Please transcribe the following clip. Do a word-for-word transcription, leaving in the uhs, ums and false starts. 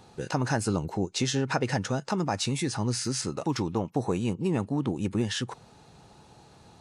人，他们看似冷酷，其实怕被看穿。他们把情绪藏得死死的，不主动，不回应，宁愿孤独，也不愿失控。